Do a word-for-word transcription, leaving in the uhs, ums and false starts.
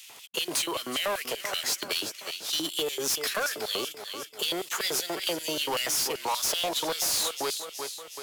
into American custody. He is currently in prison in the U S in Los Angeles with